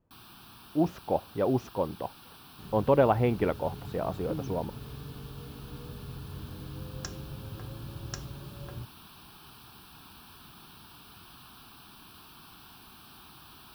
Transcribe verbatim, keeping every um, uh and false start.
usko ja uskonto on todella henkilökohtaisia asioita suomalaisille.